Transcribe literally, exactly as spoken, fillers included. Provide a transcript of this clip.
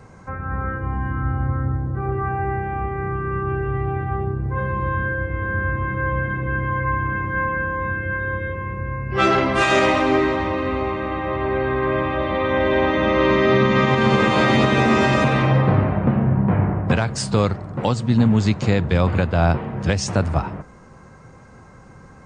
Dragstor ozbiljne muzike Beograda dvesta dva.